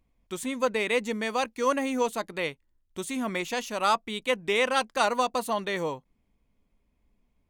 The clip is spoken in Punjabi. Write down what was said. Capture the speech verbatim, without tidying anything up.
ਤੁਸੀਂ ਵਧੇਰੇ ਜ਼ਿੰਮੇਵਾਰ ਕਿਉਂ ਨਹੀਂ ਹੋ ਸਕਦੇ? ਤੁਸੀਂ ਹਮੇਸ਼ਾ ਸ਼ਰਾਬ ਪੀ ਕੇ ਦੇਰ ਰਾਤ ਘਰ ਵਾਪਸ ਆਉਂਦੇ ਹੋ।